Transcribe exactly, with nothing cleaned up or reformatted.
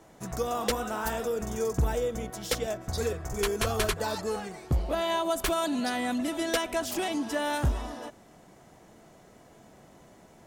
Ọmọ Nairo ni ogun ayé mi ti ṣe, ó lè pè lọ́wọ́ Dagoni. Where I was born, I am living like a stranger.